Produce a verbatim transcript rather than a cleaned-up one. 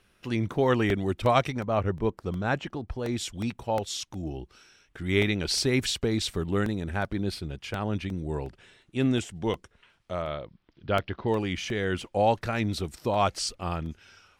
Kathleen Corley, and we're talking about her book, The Magical Place We Call School, Creating a Safe Space for Learning and Happiness in a Challenging World. In this book, uh, Doctor Corley shares all kinds of thoughts on